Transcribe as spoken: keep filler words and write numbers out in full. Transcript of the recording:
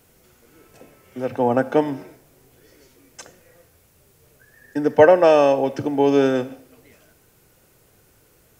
எல்லாருக்கும் வணக்கம். இந்த படம் நான் ஒத்துக்கும் போது